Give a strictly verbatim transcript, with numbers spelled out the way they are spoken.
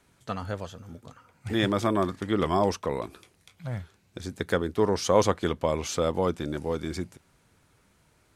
tänä hevosena mukana. Niin, mä sanoin, että kyllä mä uskallan. Niin. Ja sitten kävin Turussa osakilpailussa ja voitin, ja voitin sitten